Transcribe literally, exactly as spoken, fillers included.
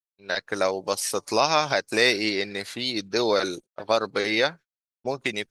انك لو بصيت لها هتلاقي ان في دول غربية ممكن